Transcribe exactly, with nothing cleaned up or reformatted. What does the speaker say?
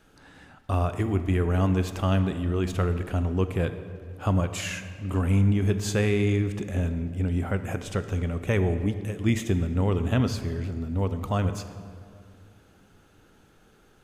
Uh, it would be around this time that you really started to kind of look at how much grain you had saved, and you know you had, had to start thinking, okay, well, we, at least in the northern hemispheres, in the northern climates,